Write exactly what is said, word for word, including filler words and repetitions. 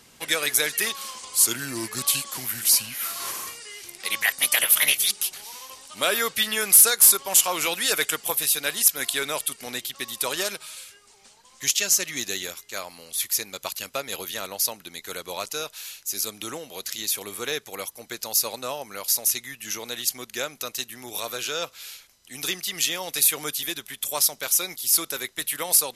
Longueur exaltée. Salut au gothique convulsif. Et les black metal frénétiques. My Opinion Sucks se penchera aujourd'hui avec le professionnalisme qui honore toute mon équipe éditoriale, que je tiens à saluer d'ailleurs, car mon succès ne m'appartient pas mais revient à l'ensemble de mes collaborateurs, ces hommes de l'ombre triés sur le volet pour leurs compétences hors normes, leur sens aigu du journalisme haut de gamme teinté d'humour ravageur, une dream team géante et surmotivée de plus de trois cents personnes qui sautent avec pétulance hors